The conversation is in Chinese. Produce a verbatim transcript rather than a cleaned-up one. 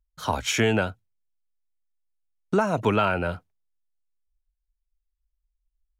好吃呢？辣不辣呢？